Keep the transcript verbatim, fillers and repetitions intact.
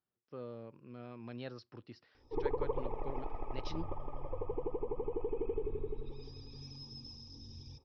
а, маниер за спортист. С човек, който на първо... Не, че